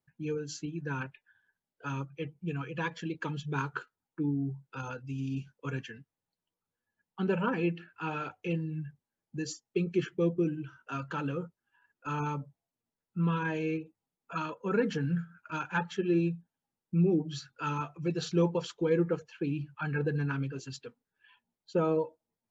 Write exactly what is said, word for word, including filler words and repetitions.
you will see that uh, it, you know, it actually comes back to uh, the origin. On the right, uh, in this pinkish purple uh, color, uh, my uh, origin uh, actually moves uh, with a slope of square root of three under the dynamical system. So